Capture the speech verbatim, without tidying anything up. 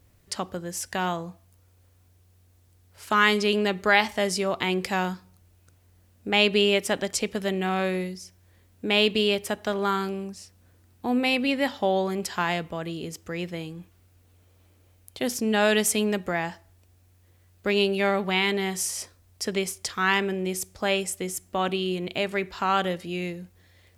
top of the skull. Finding the breath as your anchor. Maybe it's at the tip of the nose, maybe it's at the lungs, or maybe the whole entire body is breathing. Just noticing the breath, bringing your awareness to this time and this place, this body and every part of you